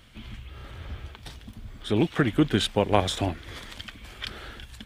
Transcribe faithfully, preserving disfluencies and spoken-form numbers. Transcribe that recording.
Because it looked pretty good this spot last time.